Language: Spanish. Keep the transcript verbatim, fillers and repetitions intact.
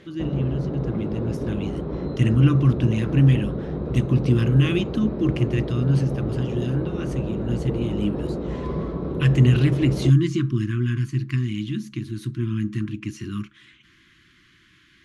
del libro, sino también de nuestra vida. Tenemos la oportunidad primero de cultivar un hábito porque entre todos nos estamos ayudando a seguir una serie de libros, a tener reflexiones y a poder hablar acerca de ellos, que eso es supremamente enriquecedor.